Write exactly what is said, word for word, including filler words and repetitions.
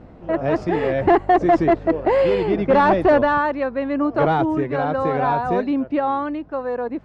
Eh sì, eh. sì, sì. Vieni, vieni grazie a Dario, benvenuto grazie, a Fulvio, grazie, allora, grazie. Olimpionico, vero di